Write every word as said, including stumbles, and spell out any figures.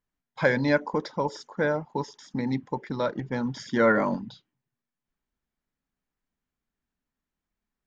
Pioneer Courthouse Square hosts many popular events year-round.